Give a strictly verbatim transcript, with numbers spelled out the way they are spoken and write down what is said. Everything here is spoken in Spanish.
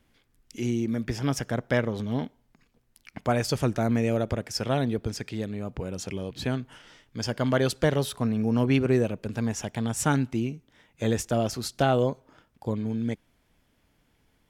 Y me empiezan a sacar perros, ¿no? Para esto faltaba media hora para que cerraran. Yo pensé que ya no iba a poder hacer la adopción. Me sacan varios perros con ninguno vibro y de repente me sacan a Santi. Él estaba asustado con un... Me-